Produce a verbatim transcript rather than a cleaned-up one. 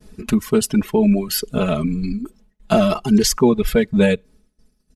to first and foremost um, uh, underscore the fact that